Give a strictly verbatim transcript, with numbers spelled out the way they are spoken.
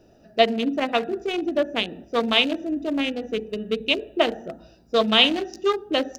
That means I have to change the sign. So minus into minus, it will become plus. So minus two plus